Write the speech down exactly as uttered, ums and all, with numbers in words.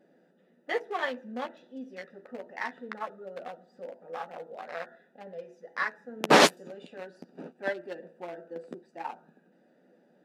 This one is much easier to cook, actually not really absorb a lot of water, and it's excellent, delicious, very good for the soup style.